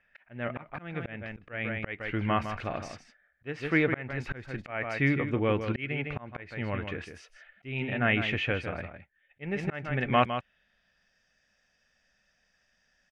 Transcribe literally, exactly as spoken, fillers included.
and their upcoming event, the Brain Breakthrough Masterclass. This free event is hosted by two of the world's leading plant-based neurologists, Dean and Ayesha Sherzai. In this ninety minute masterclass,